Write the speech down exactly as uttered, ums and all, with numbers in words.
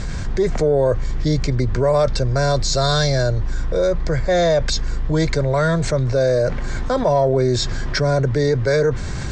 before he can be brought to Mount Zion. Uh, perhaps we can learn from that. I'm always trying to be a better